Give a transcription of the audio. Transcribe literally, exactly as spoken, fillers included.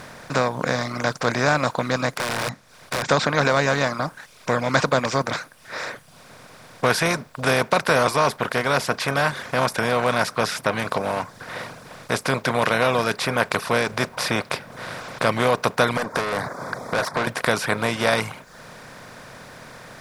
en la actualidad nos conviene que a Estados Unidos le vaya bien, ¿no? Por el momento para nosotros. Pues sí, de parte de los dos, porque gracias a China hemos tenido buenas cosas también, como este último regalo de China que fue DeepSeek. Cambió totalmente las políticas en A I.